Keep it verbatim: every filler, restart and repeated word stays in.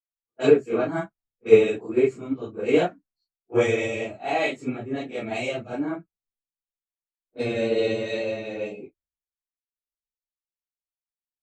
طالب في بنها في كلية فنون تطبيقية، وقاعد في المدينة الجامعية في بنها. آه